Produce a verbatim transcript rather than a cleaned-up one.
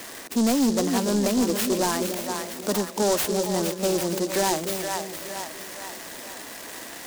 He may even have a maid if she likes, but of course he has no occasion to dress.